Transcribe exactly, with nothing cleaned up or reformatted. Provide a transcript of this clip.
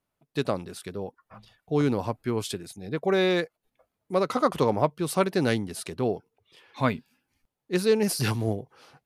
ってたんですけど、こういうのを発表してですね、でこれまだ価格とかも発表されてないんですけど、はい、エスエヌエス ではもう